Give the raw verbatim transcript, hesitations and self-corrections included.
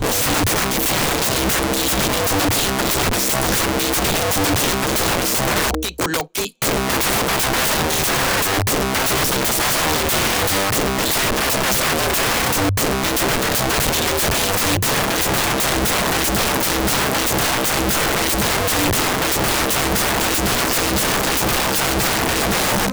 Loki.